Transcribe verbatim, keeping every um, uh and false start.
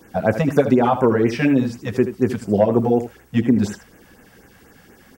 I think that the operation is, if it if it's loggable, you can just